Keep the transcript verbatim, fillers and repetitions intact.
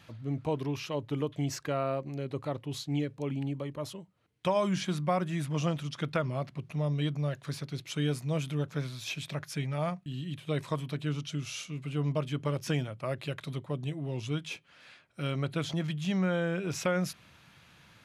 Podróż od lotniska do Kartus nie po linii bypassu? To już jest bardziej złożony troszeczkę temat, bo tu mamy jedna kwestia, to jest przejezdność, druga kwestia to jest sieć trakcyjna i, i tutaj wchodzą takie rzeczy już, powiedziałbym, bardziej operacyjne, tak? Jak to dokładnie ułożyć. My też nie widzimy sensu